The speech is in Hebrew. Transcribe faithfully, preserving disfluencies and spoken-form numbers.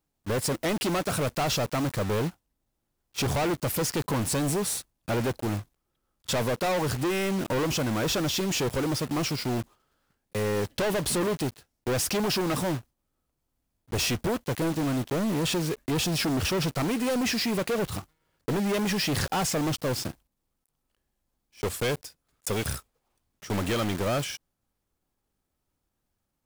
בעצם אין כמעט החלטה שאתה מקבל שיכולה להתפס כקונסנזוס על ידי כולם. עכשיו, אתה עורך דין, או לא משנה מה, יש אנשים שיכולים לעשות משהו שהוא אה, טוב אבסולוטית, ויסכימו שהוא נכון. בשיפוט, תקן אותי אם אני טועה, יש, איזה, יש איזשהו מכשול שתמיד יהיה מישהו שיבקר אותך. תמיד יהיה מישהו שיכעס על מה שאתה עושה. שופט צריך, כשהוא מגיע למגרש,